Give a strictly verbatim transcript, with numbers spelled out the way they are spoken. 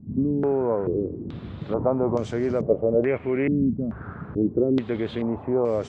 club, tratando de conseguir la personería jurídica, un trámite que se inició hace